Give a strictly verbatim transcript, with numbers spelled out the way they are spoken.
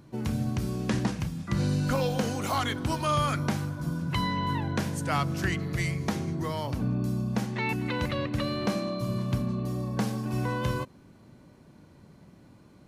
Cold-hearted woman, stop treating me wrong.